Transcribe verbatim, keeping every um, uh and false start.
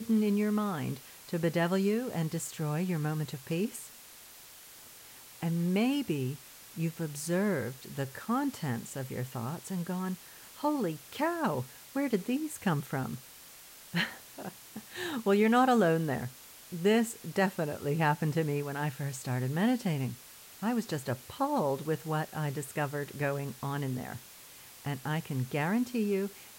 in your mind to bedevil you and destroy your moment of peace? And maybe you've observed the contents of your thoughts and gone, holy cow, where did these come from? Well, you're not alone there. This definitely happened to me when I first started meditating. I was just appalled with what I discovered going on in there. And I can guarantee you